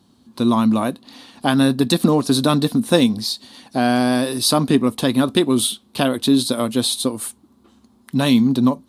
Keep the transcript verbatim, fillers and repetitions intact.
the limelight, and uh, the different authors have done different things. Uh, some people have taken other people's characters that are just sort of named and not